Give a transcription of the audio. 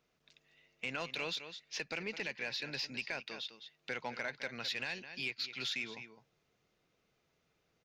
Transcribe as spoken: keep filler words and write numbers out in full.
En otros, se permite la creación de sindicatos, pero con carácter nacional y exclusivo.